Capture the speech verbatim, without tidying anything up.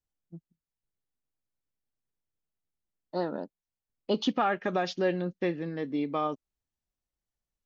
Evet. Ekip arkadaşlarının sezinlediği bazı.